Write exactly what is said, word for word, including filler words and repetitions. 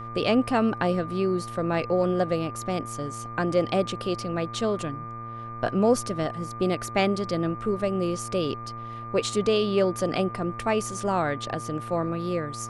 The income I have used for my own living expenses and in educating my children, but most of it has been expended in improving the estate, which today yields an income twice as large as in former years.